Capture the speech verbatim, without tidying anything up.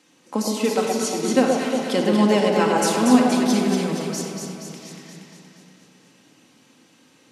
constitué partie civile, qui a demandé réparation et qui est venu en procès.